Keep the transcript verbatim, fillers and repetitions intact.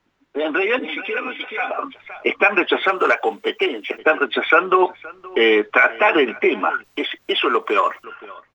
En realidad ni siquiera rechazaron, están rechazando la competencia, están rechazando eh, tratar el tema, es, eso es lo peor.